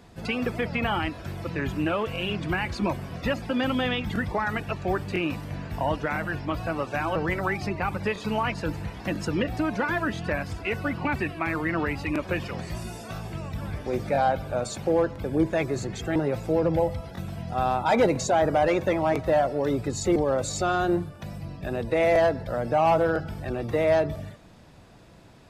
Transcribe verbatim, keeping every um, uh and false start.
fifteen to fifty-nine, but there's no age maximum, just the minimum age requirement of fourteen. All drivers must have a valid arena racing competition license and submit to a driver's test if requested by arena racing officials. We've got a sport that we think is extremely affordable. Uh, I get excited about anything like that where you can see where a son and a dad, or a daughter and a dad,